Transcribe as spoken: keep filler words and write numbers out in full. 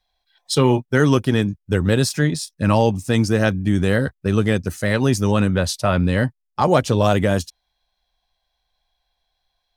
So they're looking at their ministries and all the things they have to do there. They look at their families and they want to invest time there. I watch a lot of guys